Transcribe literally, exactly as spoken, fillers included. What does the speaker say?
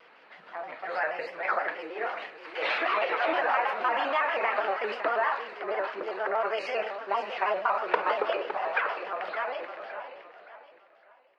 Los lugares mejor atendidos. Marina, que la conocéis toda, primero tiene el honor de ser la hija de Pablo Martínez, que no lo sabe.